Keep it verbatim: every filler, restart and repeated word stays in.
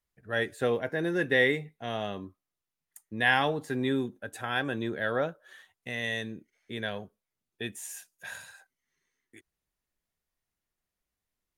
right? So at the end of the day, um, now it's a new a time, a new era, and you know, it's